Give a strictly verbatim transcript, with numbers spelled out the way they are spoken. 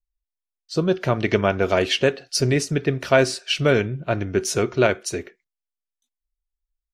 Somit kam die Gemeinde Reichstätt zunächst mit dem Kreis Schmölln an den Bezirk Leipzig.